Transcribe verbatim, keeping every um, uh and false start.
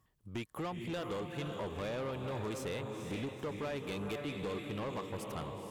Vikramshila dolphin অভয়াৰণ্য হৈছে বিলুপ্তপ্ৰায় গেংগেটিক ডলফিনৰ বাসস্থান।